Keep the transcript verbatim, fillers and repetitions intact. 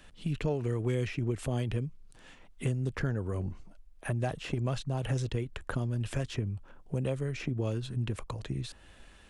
He told her where she would find him, in the Turner room, and that she must not hesitate to come and fetch him whenever she was in difficulties.